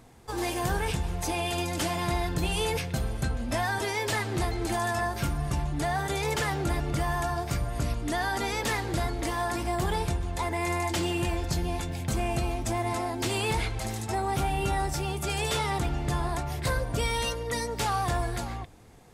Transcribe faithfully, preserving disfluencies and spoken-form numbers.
내가 왜 제일 잘한 일 너를 만난 것 너를 만난 것 너를 만난 것 내가 오래 안 한 일 중에 제일 잘한 일 너와 헤어지지 않은 것 함께 있는 것